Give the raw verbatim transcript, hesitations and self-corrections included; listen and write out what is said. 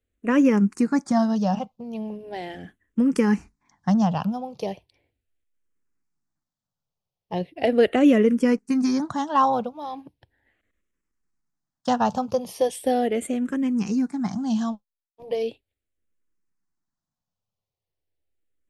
Đó giờ chưa có chơi bao giờ hết nhưng mà muốn chơi. Ở nhà rảnh có muốn chơi. Ừ, em vừa đó giờ Linh chơi Linh chơi chứng khoán lâu rồi đúng không? Cho vài thông tin sơ sơ để xem có nên nhảy vô cái mảng này không? Không đi.